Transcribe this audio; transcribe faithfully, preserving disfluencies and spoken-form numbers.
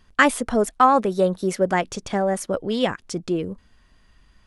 I suppose all the Yankees would like to tell us what we ought to do.